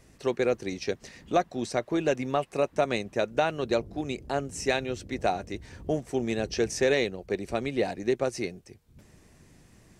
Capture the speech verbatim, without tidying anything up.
operatrice. L'accusa è quella di maltrattamenti a danno di alcuni anziani ospitati, un fulmine a ciel sereno per i familiari dei pazienti.